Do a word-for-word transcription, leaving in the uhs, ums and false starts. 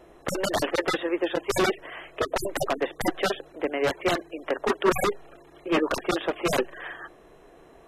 del Centro de Servicios Sociales, que cuenta con despachos de mediación intercultural y educación social,